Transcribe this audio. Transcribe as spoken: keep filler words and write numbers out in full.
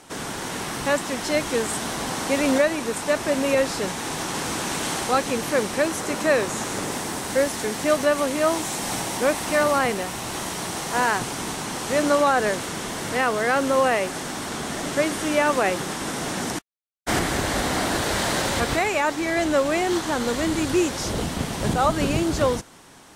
Pastor Chick is getting ready to step in the ocean, walking from coast to coast. First from Kill Devil Hills, North Carolina. Ah, we're in the water. Now we're on the way. Praise the Yahweh. Okay, out here in the wind on the windy beach with all the angels